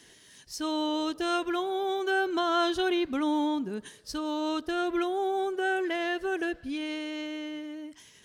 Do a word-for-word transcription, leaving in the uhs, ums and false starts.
Saute blonde, ma jolie blonde, saute blonde, lève le pied.